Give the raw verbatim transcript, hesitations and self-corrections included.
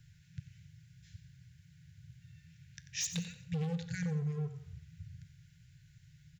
Что пьет корова?